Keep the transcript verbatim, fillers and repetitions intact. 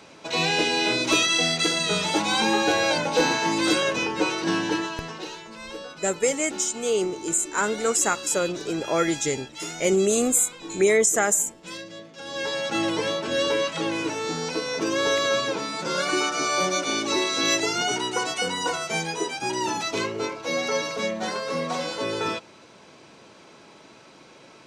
The village name is Anglo-Saxon in origin and means Mirsa's.